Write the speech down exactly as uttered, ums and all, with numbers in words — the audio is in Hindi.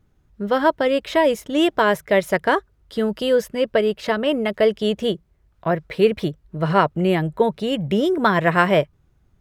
वह परीक्षा इसलिए पास कर सका क्योंकि उसने परीक्षा में नकल की थी और फिर भी वह अपने अंकों की डींग मार रहा है।